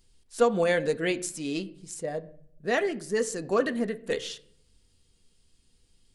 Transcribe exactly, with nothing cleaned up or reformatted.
Somewhere in the great sea, he said, there exists a golden-headed fish.